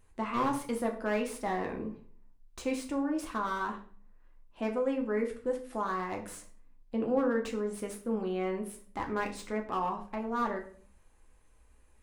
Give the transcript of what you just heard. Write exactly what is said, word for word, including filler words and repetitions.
The house is of grey stone, two stories high, heavily roofed with flags, in order to resist the winds that might strip off a ladder.